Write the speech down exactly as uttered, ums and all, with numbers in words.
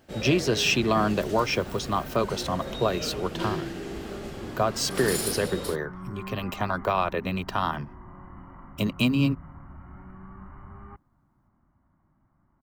Jesus, she learned that worship was not focused on a place or time. God's Spirit is everywhere, and you can encounter God at any time. In any